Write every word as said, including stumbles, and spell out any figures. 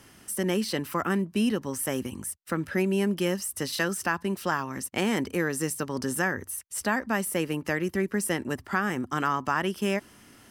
Destination for unbeatable savings. From premium gifts to show-stopping flowers and irresistible desserts. Start by saving thirty-three percent with Prime on all body care.